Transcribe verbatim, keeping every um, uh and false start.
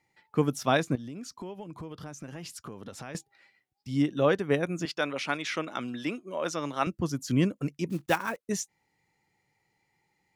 Kurve zwei ist 'ne Linkskurve und Kurve drei ist 'ne Rechtskurve. Das heißt, die Leute werden sich dann wahrscheinlich schon am linken äußeren Rand positionieren und eben da ist